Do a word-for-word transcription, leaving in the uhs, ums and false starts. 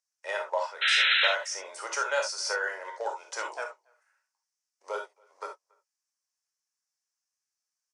antibiotics and vaccines, which are necessary and important too. Yep. But but